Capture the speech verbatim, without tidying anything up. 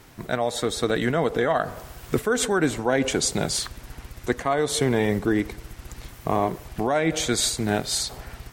and also so that you know what they are. The first word is righteousness, the kaiosune in Greek. Uh, righteousness.